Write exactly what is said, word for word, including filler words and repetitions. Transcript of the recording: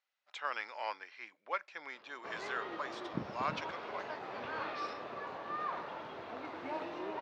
turning on the heat. What can we do? Is there a place to lodge a complaint?